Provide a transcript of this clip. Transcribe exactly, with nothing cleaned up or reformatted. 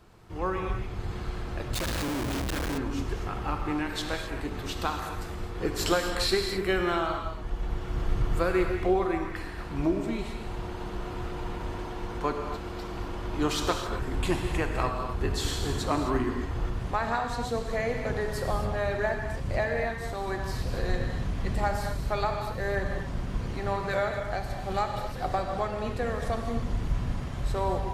Worry and check the news, check the news. I've been expecting it to start. It's like sitting in a very boring movie, but you're stuck there. You can't get out. It's, it's unreal. My house is okay, but it's on the red area, so it's, uh, it has collapsed, uh, you know, the earth has collapsed about one meter or something. So